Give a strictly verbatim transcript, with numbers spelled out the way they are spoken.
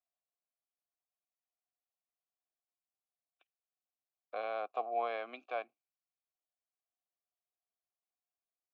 آآ طب ومين تاني؟